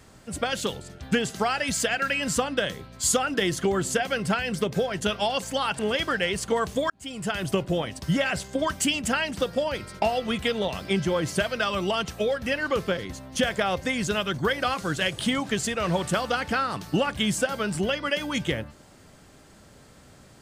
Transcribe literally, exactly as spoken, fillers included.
Specials this Friday, Saturday, and Sunday. Sunday scores seven times the points at all slots, and Labor Day score fourteen times the points. Yes, fourteen times the points. All weekend long, enjoy seven dollars lunch or dinner buffets. Check out these and other great offers at Q Casino and Hotel dot com. Lucky Sevens Labor Day weekend.